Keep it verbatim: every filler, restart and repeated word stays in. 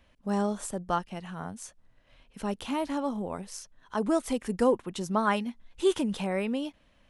"Well," said Blockhead Hans, "if I can't have a horse, I will take the goat which is mine. He can carry me."